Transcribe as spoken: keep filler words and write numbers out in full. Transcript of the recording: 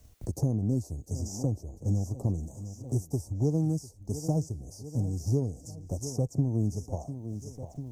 Determination is essential in overcoming them. It's this willingness, decisiveness, and resilience that sets Marines apart.